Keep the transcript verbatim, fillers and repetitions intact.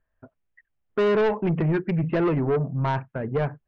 Pero la inteligencia artificial lo llevó más allá.